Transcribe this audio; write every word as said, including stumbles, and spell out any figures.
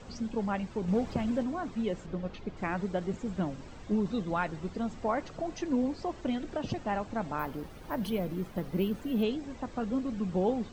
O Sintromar informou que ainda não havia sido notificado da decisão. Os usuários do transporte continuam sofrendo para chegar ao trabalho. A diarista Grace Reis está pagando do bolso